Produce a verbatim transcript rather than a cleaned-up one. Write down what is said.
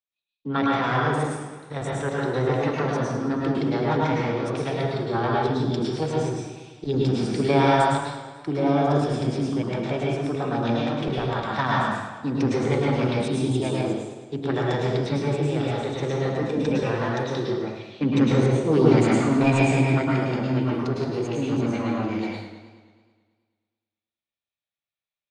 Marcadas, las tortugas que pasan una pequeña blanca de los que la capturaba quinientas veces, y entonces tú le das, tú le das doscientas cincuenta veces por la mañana porque la marcabas, y entonces le ponías y diarias, y por la tarde tú se necesidades de celular te entregaban la tortuga. Entonces, uy, esas son esas en el mercado de mi cultura, es que no se me van a olvidar.